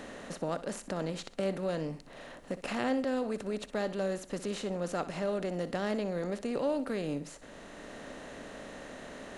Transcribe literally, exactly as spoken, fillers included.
what astonished Edwin. The candour with which Bradlaugh's position was upheld in the dining room of the Orgreaves.